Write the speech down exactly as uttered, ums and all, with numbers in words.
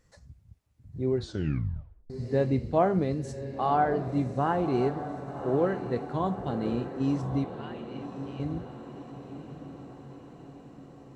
You were saying. The departments are divided, or the company is divided in